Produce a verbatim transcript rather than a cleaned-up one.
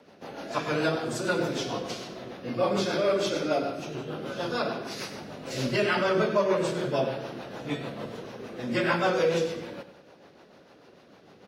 صح ولا وصلنا الاشهار الباب مش شغال ولا مش شغال؟ شغال. الدين عمال بيكبر ولا مش بيكبر؟ الدين عمال ايش؟